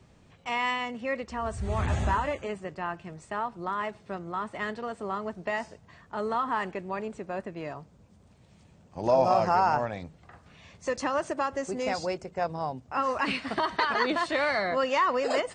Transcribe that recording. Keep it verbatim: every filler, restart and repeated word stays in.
And here to tell us more about it is the dog himself, live from Los Angeles, along with Beth. Aloha, and good morning to both of you. Aloha, Aloha. Good morning. So tell us about this we news. We can't wait to come home. Oh, are you sure? Well, yeah, we missed